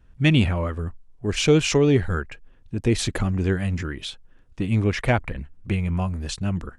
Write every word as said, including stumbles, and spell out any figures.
Many, however, were so sorely hurt that they succumbed to their injuries, the English captain being among this number.